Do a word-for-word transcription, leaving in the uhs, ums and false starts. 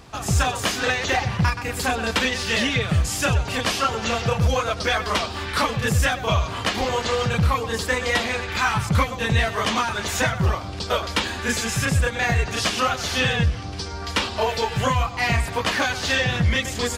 So slick that I can television. Yeah. Self-control of the water bearer. Cold as ever. Born on the coldest day of hip-hop's golden era. Modern terror. Uh, this is systematic destruction. Over raw ass percussion. Mixed with